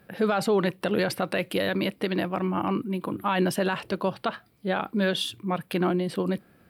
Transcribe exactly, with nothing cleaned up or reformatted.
hyvä suunnittelu ja strategia ja miettiminen varmaan on niin kuin aina se lähtökohta ja myös markkinoinnin suunnittelu